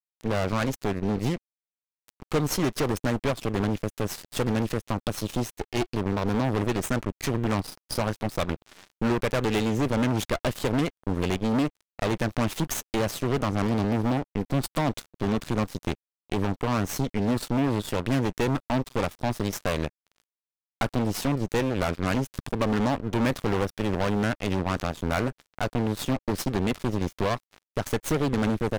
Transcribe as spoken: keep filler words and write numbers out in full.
La journaliste nous dit « Comme si les tirs des snipers sur des, sur des manifestants pacifistes et les bombardements relevaient de simples turbulences, sans responsable. Le locataire de l'Elysée va même jusqu'à affirmer, ouvrez les guillemets, avec un point fixe et assurer dans un monde en mouvement une constante de notre identité, évoquant ainsi une osmose sur bien des thèmes entre la France et l'Israël. À condition, dit-elle, la journaliste, probablement de mettre le respect des droits humains et du droit international, à condition aussi de mépriser l'histoire, car cette série de, manifesta